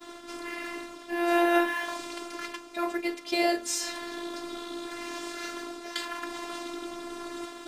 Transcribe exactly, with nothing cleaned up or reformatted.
Uh, don't forget the kids.